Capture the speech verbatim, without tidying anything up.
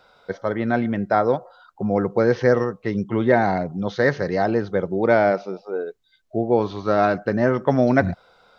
estar bien alimentado, como lo puede ser que incluya, no sé, cereales, verduras, este, jugos, o sea, tener como una